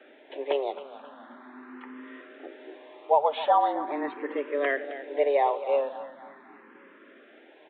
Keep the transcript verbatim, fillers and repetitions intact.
convenient. What we're showing in this particular video is